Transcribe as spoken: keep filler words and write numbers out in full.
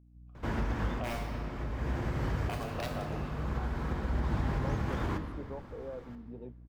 Aber dann doch eher die direkt